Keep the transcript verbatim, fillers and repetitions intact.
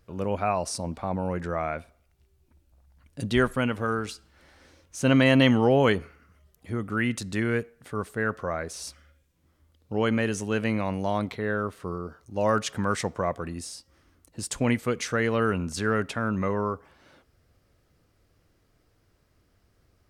a little house on Pomeroy Drive. A dear friend of hers sent a man named Roy who agreed to do it for a fair price. Roy made his living on lawn care for large commercial properties. His twenty-foot trailer and zero-turn mower